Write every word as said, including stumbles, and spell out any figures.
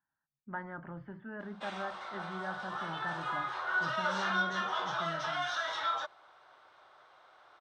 Baina prozesu herritarrak ez dira fase bakarrekoak, esan du amoren esanetan.